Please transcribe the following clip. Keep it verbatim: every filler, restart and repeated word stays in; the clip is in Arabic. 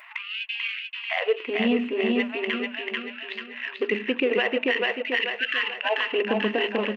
قابلت ناس وتفتكر بقى تفتكر بقى تفتكر المواقف اللي كانت بتحصل